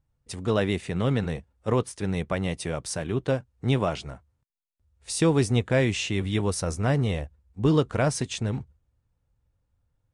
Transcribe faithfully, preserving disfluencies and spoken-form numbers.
В голове феномены, родственные понятию абсолюта, неважно. Все возникающее в его сознании было красочным,